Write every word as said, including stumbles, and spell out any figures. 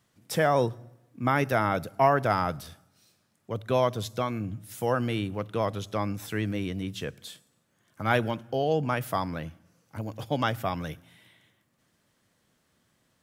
tell my dad, our dad, what God has done for me, what God has done through me in Egypt. And I want all my family, I want all my family